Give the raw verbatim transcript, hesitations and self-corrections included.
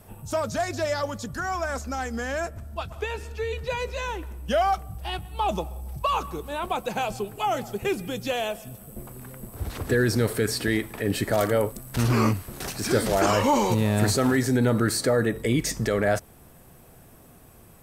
Saw J J out with your girl last night, man. What, Fifth Street J J? Yup. And motherfucker, man, I'm about to have some words for his bitch ass. There is no Fifth Street in Chicago. Mm-hmm. Just F Y I. Yeah. For some reason, the numbers start at eight. Don't ask.